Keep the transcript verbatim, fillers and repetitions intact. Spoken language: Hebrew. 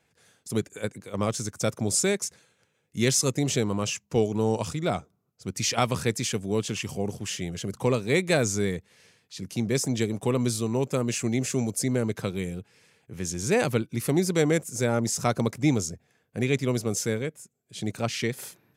זאת אומרת, אמרת שזה קצת כמו סקס, יש סרטים שהם ממש פורנו אכילה. זאת אומרת, תשעה וחצי שבועות של שחרור חושים. יש שם את כל הרגע הזה של קים בסינג'ר עם כל המזונות המשונים שהוא מוציא מהמקרר, וזה זה, אבל לפעמים זה באמת, זה המשחק המקדים הזה. אני ראיתי לא מזמן סרט שנקרא שף,